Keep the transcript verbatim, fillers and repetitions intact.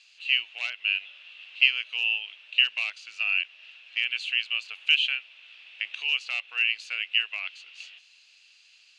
Q Whiteman helical gearbox design, the industry's most efficient and coolest operating set of gearboxes.